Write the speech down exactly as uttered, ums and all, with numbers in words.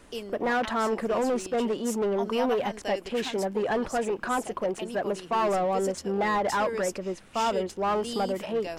But now Tom could only spend the evening in gloomy expectation of the unpleasant consequences that must follow on this mad outbreak of his father's long-smothered hate.